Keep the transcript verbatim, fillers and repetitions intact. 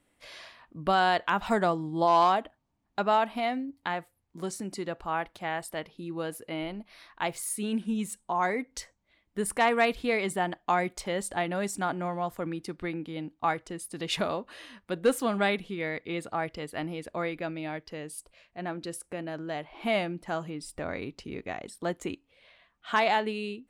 But I've heard a lot about him. I've listened to the podcast that he was in. I've seen his art. This guy right here is an artist. I know it's not normal for me to bring in artists to the show, but this one right here is artist, and he's origami artist. And I'm just gonna let him tell his story to you guys. Let's see. Hi, Ali.